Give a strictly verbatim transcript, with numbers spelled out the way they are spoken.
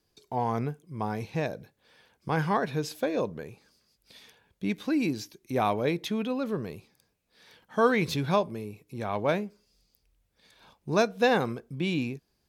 on my head. My heart has failed me. Be pleased, Yahweh, to deliver me. Hurry to help me, Yahweh. Let them be